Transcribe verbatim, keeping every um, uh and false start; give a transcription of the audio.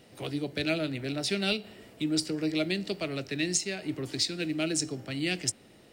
Código Penal a nivel nacional y nuestro reglamento para la tenencia y protección de animales de compañía que